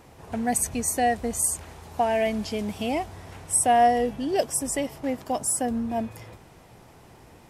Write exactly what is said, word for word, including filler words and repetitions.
and rescue service fire engine here. So looks as if we've got some um,